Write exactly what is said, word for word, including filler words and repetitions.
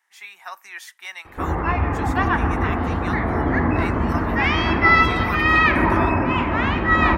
healthier skin and coat, just looking and acting younger. They love it.